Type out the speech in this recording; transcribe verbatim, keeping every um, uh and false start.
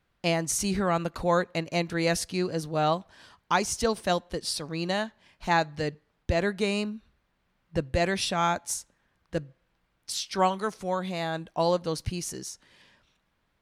and see her on the court, and Andreescu as well. I still felt that Serena had the better game, the better shots, the stronger forehand, all of those pieces.